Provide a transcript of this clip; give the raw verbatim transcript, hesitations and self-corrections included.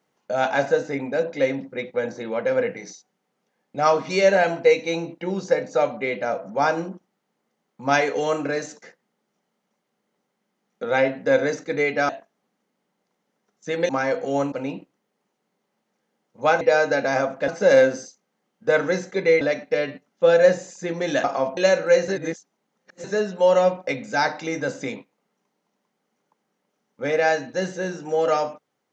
uh, assessing the claim frequency, whatever it is. Now here I am taking two sets of data. One, my own risk, right? The risk data, similar my own company. One data that I have accessed, the risk data collected for a similar of similar risk. This, this is more of exactly the same, whereas this is more of